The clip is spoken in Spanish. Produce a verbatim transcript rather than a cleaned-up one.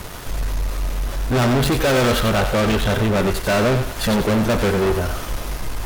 La música de los oratorios arriba listados se encuentra perdida.